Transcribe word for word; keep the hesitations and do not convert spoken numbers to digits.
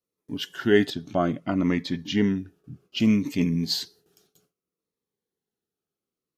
It was created by animator Jim Jinkins.